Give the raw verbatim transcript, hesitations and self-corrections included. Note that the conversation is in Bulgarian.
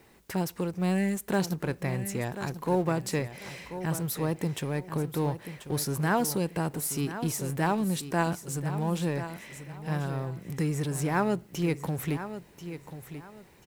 Това според мен е страшна претенция. Ако обаче аз съм суетен човек, който осъзнава суетата си и създава неща, за да може а, да изразява тия конфликти,